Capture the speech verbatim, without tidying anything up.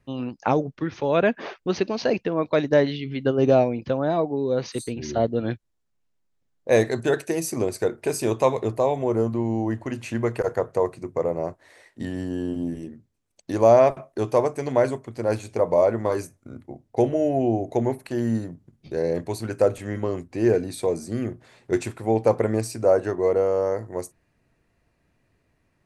um- algo por fora, você consegue ter uma qualidade de vida legal. Então é algo a ser Sim. pensado, né? É, é pior que tem esse lance, cara. Porque assim, eu tava, eu tava morando em Curitiba, que é a capital aqui do Paraná, e, e lá eu tava tendo mais oportunidades de trabalho, mas como, como eu fiquei é, impossibilitado de me manter ali sozinho, eu tive que voltar para minha cidade agora, umas